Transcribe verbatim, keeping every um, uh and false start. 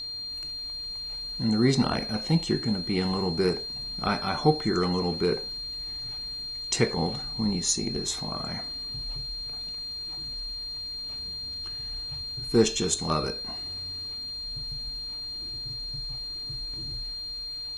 And the reason I, I think you're going to be a little bit, I, I hope you're a little bit tickled when you see this fly. Fish just love it.